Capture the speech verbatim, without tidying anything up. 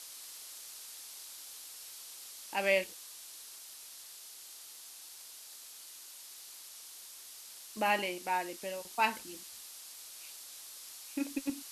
A ver. Vale, vale, pero fácil.